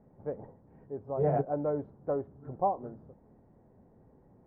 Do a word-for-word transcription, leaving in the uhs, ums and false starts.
thing. It's like, yeah. and those those compartments